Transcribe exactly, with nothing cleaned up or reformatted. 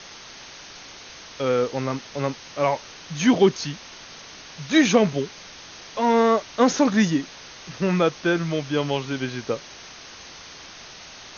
Euh, on a, on a, alors, du rôti, du jambon, un, un sanglier. On a tellement bien mangé, Vegeta.